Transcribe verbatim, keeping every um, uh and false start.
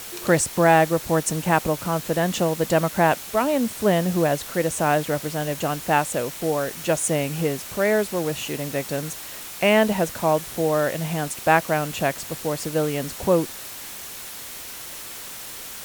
Chris Bragg reports in Capitol Confidential that Democrat Brian Flynn, who has criticized Representative John Faso for just saying his prayers were with shooting victims, and has called for enhanced background checks before civilians, quote,